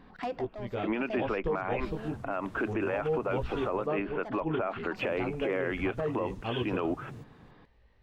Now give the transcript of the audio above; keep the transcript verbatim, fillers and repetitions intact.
Communities like mine um, could be left without facilities that looks after childcare, youth clubs, you know,